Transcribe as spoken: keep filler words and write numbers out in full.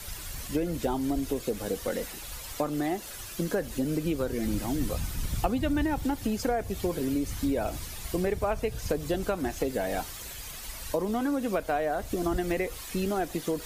जो इन जामवंतों से भरे पड़े हैं और मैं इनका जिंदगी भर ऋणी रहूँगा। अभी जब मैंने अपना तीसरा एपिसोड रिलीज़ किया तो मेरे पास एक सज्जन का मैसेज आया और उन्होंने मुझे बताया कि उन्होंने मेरे तीनों एपिसोड